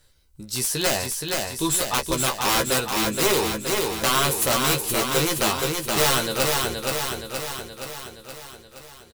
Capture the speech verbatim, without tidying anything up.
जिसलै तुस अपना आर्डर दिंदे तां समें खेतरें दा ध्यान रखो।